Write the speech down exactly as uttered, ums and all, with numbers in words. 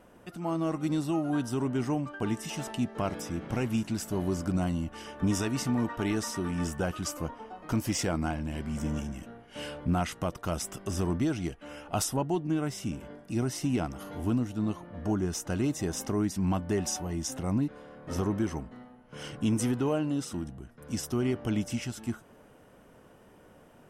Поэтому оно организовывает за рубежом политические партии, правительства в изгнании, независимую прессу и издательство, конфессиональные объединения. Наш подкаст «Зарубежье» о свободной России и россиянах, вынужденных более столетия строить модель своей страны за рубежом. Индивидуальные судьбы, история политических